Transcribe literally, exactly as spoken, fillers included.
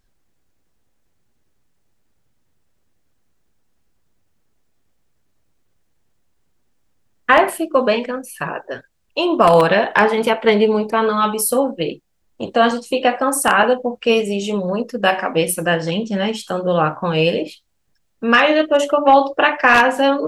Aí eu fico bem cansada. Embora a gente aprende muito a não absorver. Então a gente fica cansada porque exige muito da cabeça da gente, né? Estando lá com eles. Mas depois que eu volto para casa, eu